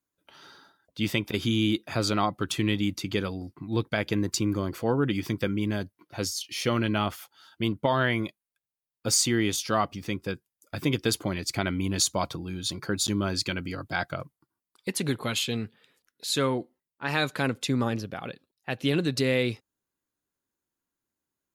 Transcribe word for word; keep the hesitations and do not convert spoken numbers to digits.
Do you think that he has an opportunity to get a look back in the team going forward? Or do you think that Mina has shown enough? I mean, barring a serious drop, you think that, I think at this point it's kind of Mina's spot to lose and Kurt Zouma is going to be our backup. It's a good question. So I have kind of two minds about it. At the end of the day,